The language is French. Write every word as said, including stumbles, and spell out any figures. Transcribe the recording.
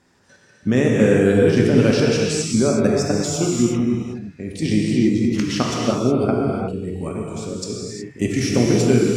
Mais euh, j'ai fait une recherche aussi, là, à l'instant, sur YouTube. Et, tu sais, j'ai écrit, j'ai écrit chansons d'amour à québécois et tout ça, tu sais. Et puis, je suis tombé sur